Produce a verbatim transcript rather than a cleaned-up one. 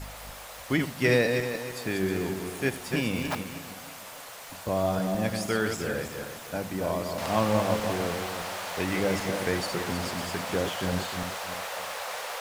We get to fifteen by next Thursday. That'd be awesome. I don't know how to do it, but you guys can Facebook me some suggestions.